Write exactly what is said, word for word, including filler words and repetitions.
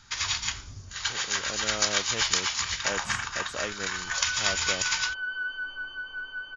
einer Technik als, als eigenen Charakter.